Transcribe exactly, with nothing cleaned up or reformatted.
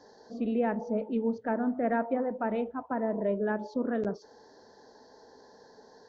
reconciliarse y buscaron terapia de pareja para arreglar su relación.